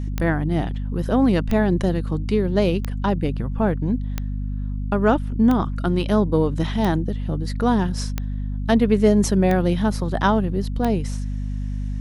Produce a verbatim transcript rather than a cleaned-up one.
Baronet, with only a parenthetical "Dear Lake, I beg your pardon," a rough knock on the elbow of the hand that held his glass, and to be then summarily hustled out of his place.